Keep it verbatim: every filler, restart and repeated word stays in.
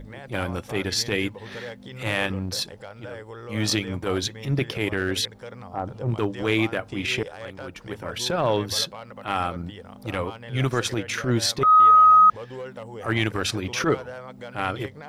you know, in the theta state, and you know, using those indicators um, in the way that we share language with ourselves, um, you know, universally true states are universally true. Uh, if